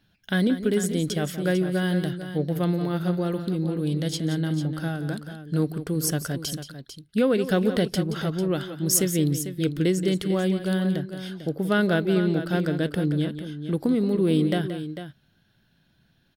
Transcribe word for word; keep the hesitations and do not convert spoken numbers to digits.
Ani pulezidenti afuga Uganda okuva mu mwaka gwa lukumi mu lwenda kinaana mu mukaaga n'okutuusa kati? Yoweri Kaguta Tibuhaburwa Museveni ye pulezidenti wa Uganda okuva nga abiri mu mukaaga Gatonnya lukumi mu lwenda